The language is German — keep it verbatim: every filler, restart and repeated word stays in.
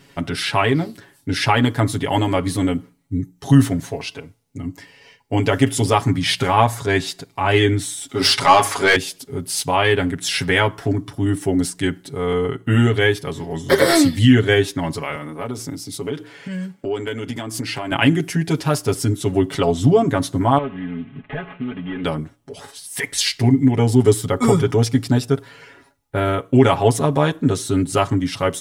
Scheine. Eine Scheine kannst du dir auch nochmal wie so eine Prüfung vorstellen. Ne? Und da gibt's so Sachen wie Strafrecht eins, äh, Strafrecht zwei, dann gibt's Schwerpunktprüfung, es gibt äh, Ölrecht, also so Zivilrecht und so weiter. Das ist nicht so wild. Mhm. Und wenn du die ganzen Scheine eingetütet hast, das sind sowohl Klausuren, ganz normal, wie ein Test, die gehen dann boah, sechs Stunden oder so, wirst du da komplett uh. durchgeknechtet. Äh, oder Hausarbeiten, das sind Sachen, die schreibst